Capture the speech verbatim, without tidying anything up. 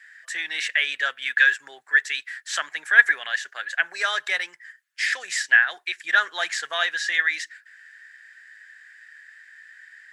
cartoonish, A E W goes more gritty, something for everyone, I suppose. And we are getting choice now. If you don't like Survivor Series,